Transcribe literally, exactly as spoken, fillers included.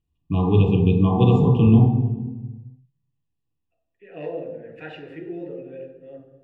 موجودة في البيت، موجودة في أوضة النوم. اه، ما ينفعش يبقى في اوضه من غير اه